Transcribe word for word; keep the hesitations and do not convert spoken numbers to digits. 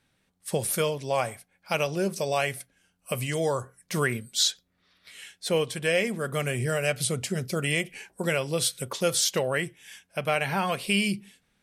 fulfilled life, how to live the life of your dreams. So today we're going to hear on episode two thirty-eight, we're going to listen to Cliff's story about how he